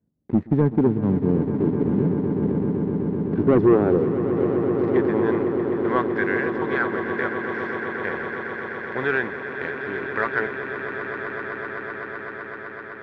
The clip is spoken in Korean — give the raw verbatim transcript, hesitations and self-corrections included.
비스기장길에서 나온 거예요. 누가 좋아하는 즐겨 듣는 음악들을 소개하고 있는데요. 네. 오늘은 네, 그 무라카미